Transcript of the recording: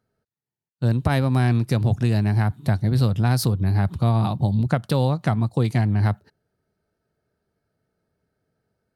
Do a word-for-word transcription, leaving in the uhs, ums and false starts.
เหินไปประมาณเกือบหกเดือนนะครับจากเอพิโซดล่าสุดนะครับก็ผมกับโจก็กลับมาคุยกันนะครับ